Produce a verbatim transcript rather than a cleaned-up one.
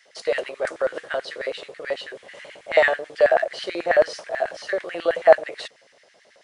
standing member of the Conservation Commission, and uh, she has uh, certainly had an experience